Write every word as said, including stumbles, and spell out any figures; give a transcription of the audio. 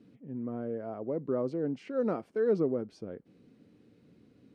in my uh, web browser, and sure enough, there is a website.